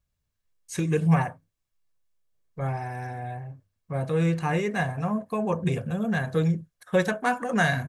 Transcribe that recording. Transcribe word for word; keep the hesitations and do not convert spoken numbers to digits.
sự linh hoạt. Và và tôi thấy là nó có một điểm nữa là tôi hơi thắc mắc, đó là